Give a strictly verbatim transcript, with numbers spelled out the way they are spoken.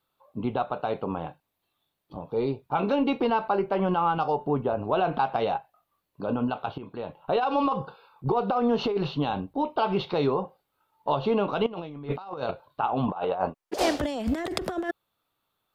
Hindi dapat tayo tumaya. Okay? Hanggang di pinapalitan yung nanganak ko po dyan, walang tataya. Ganun lang kasimple yan. Hayaan mo mag-go down yung sales niyan. Putragis kayo. O, sino kanino ngayon may power? Taong bayan. Siyempre, narito pa mga